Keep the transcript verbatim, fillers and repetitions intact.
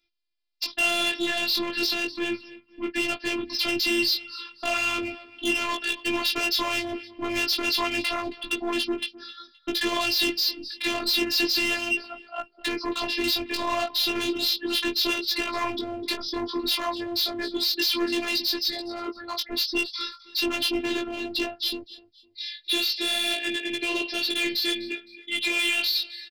Uh, yeah, so what I said with, would be up here with the twenties. Um, you know, a bit more spare time. When we had spare time in camp, the boys would, would go and see, go and see the city and uh, go for a coffee, something like that. So it was, it was good to, to get around and get a feel for the surroundings. So it was, it's a really amazing city and a really nice place to, to eventually live in. And yeah, so just uh, in, in the build-up to the notes in U K S.